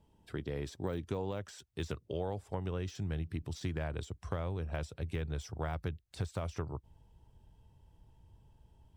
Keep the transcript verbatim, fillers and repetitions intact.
three days. Relugolix is an oral formulation. Many people see that as a pro. It has, again, this rapid testosterone